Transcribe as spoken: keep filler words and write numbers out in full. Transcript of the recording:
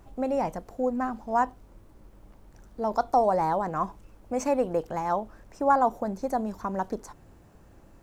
ไม่ได้อยากจะพูดมากเพราะว่าเราก็โตแล้วอะเนาะไม่ใช่เด็กๆแล้วพี่ว่าเราควรที่จะมีความรับผิดชอบ